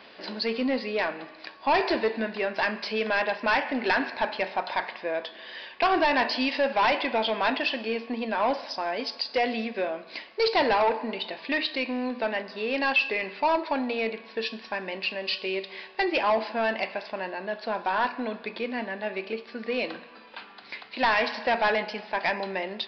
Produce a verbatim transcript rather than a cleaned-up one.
Zu Regine Siam. Heute widmen wir uns einem Thema, das meist in Glanzpapier verpackt wird, doch in seiner Tiefe weit über romantische Gesten hinausreicht, der Liebe. Nicht der lauten, nicht der flüchtigen, sondern jener stillen Form von Nähe, die zwischen zwei Menschen entsteht, wenn sie aufhören, etwas voneinander zu erwarten und beginnen, einander wirklich zu sehen. Vielleicht ist der Valentinstag ein Moment,